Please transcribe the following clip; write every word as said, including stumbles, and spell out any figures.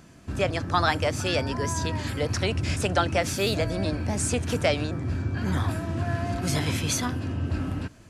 à venir prendre un café et à négocier. Le truc, c'est que dans le café, il avait mis une pincée de kétamine. Non, vous avez fait ça?